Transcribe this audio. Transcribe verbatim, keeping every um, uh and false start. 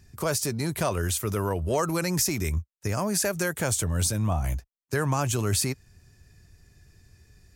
Requested new colors for their award-winning seating, they always have their customers in mind. Their modular seat